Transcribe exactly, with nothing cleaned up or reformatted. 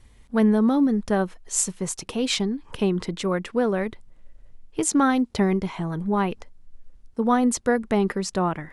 When the moment of sophistication came to George Willard, his mind turned to Helen White, the Winesburg banker's daughter.